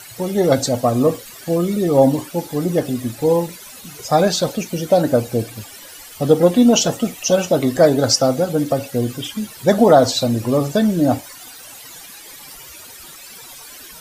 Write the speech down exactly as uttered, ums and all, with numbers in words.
πολύ ατσαπαλό, πολύ όμορφο, πολύ διακριτικό. Θα αρέσει σε αυτούς που ζητάνε κάτι τέτοιο. Θα το προτείνω σε αυτούς που τους αρέσουν τα αγγλικά υγρά στάνταρ, δεν υπάρχει περίπτωση. Δεν κουράζει σαν μικρό, δεν είναι